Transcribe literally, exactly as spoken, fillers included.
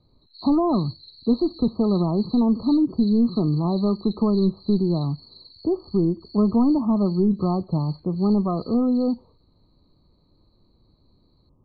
Hello, this is Priscilla Rice, and I'm coming to you from Live Oak Recording Studio. This week, we're going to have a rebroadcast of one of our earlier